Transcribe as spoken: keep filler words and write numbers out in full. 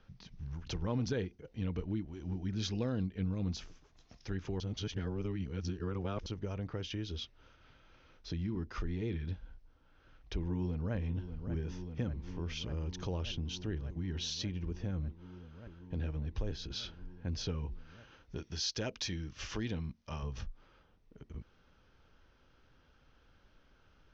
to Romans eight, you know, but we, we, we just learned in Romans three, four, six, you know, whether we, as the irredeemable of God in Christ Jesus. So you were created to rule and reign rule and with rule and him. Reign, First, uh, it's Colossians three, like we are seated with him in heavenly places. And so the, the step to freedom of